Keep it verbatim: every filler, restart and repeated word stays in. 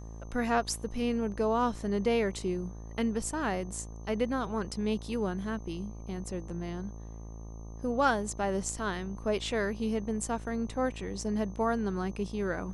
Perhaps the pain would go off in a day or two, and besides, I did not want to make you unhappy," answered the man, who was, by this time, quite sure he had been suffering tortures and had borne them like a hero.